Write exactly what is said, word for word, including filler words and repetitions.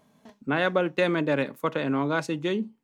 Nayaɓal temedere fota e nogas e joyi